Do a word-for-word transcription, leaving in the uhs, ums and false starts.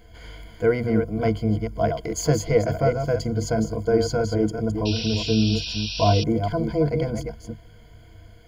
They're even making it, like it says here, a further thirteen percent of those surveyed in the poll commissioned by the Campaign Against